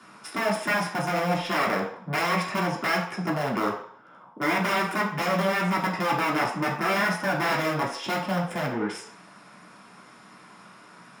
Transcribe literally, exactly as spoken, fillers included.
Still Frost was in his shadow. Morris had his back to the window. Rudolph, bending over the table, was laboriously writing with shaking fingers.